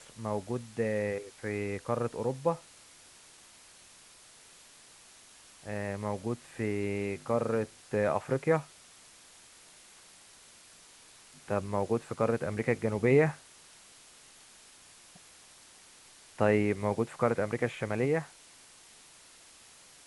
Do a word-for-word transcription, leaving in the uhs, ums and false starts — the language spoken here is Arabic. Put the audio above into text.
موجود آه، في قارة أوروبا. آه، موجود في قارة آه، أفريقيا. طب موجود في قارة أمريكا الجنوبية. طيب موجود في قارة أمريكا الشمالية.